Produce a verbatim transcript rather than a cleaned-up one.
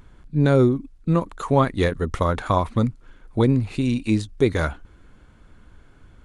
"No, not quite yet," replied Halfman. "When he is bigger."